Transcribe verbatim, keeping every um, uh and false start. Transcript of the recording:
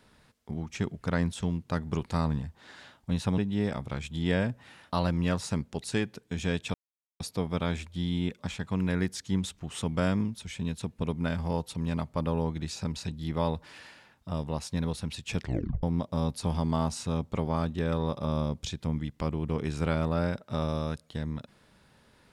vůči Ukrajincům tak brutálně. Oni samozřejmě a vraždí je, ale měl jsem pocit, že často vraždí až jako nelidským způsobem, což je něco podobného, co mě napadalo, když jsem se díval vlastně, nebo jsem si četl o tom, co Hamas prováděl při tom výpadu do Izraele těm